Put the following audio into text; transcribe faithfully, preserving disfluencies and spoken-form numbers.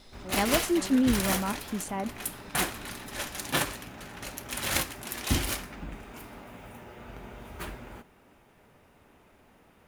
Now listen to me, Rema, he said.